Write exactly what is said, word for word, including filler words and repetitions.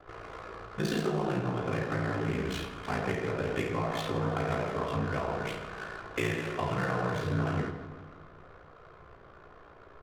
This is the one I know that I primarily use. I picked it up at a big box store. I got it for one hundred dollars. If one hundred dollars is not your